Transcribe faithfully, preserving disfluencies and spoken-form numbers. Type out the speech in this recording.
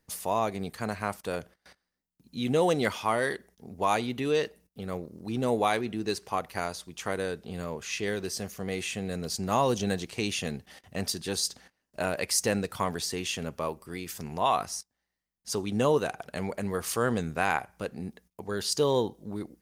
fog, and you kind of have to, you know, in your heart why you do it. You know, we know why we do this podcast. We try to, you know, share this information and this knowledge and education, and to just uh, extend the conversation about grief and loss. So we know that, and and we're firm in that, but we're still, we,